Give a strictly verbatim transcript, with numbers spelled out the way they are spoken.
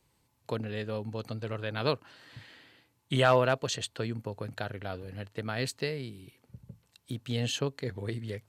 con el dedo un botón del ordenador. Y ahora pues estoy un poco encarrilado en el tema este y, y pienso que voy bien.